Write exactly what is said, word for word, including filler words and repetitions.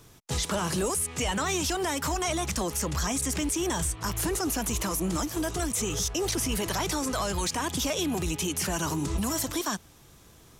Sprachlos? Der neue Hyundai Kona Elektro zum Preis des Benziners. Ab fünfundzwanzigtausendneunhundertneunzig. Inklusive dreitausend Euro staatlicher E-Mobilitätsförderung. Nur für Privat.